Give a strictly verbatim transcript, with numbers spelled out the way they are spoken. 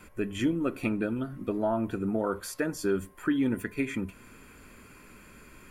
The Jumla kingdom belonged to the more extensive pre-unification